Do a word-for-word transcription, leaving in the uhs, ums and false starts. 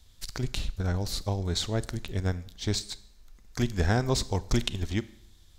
click, but I also always right click and then just click the handles or click in the view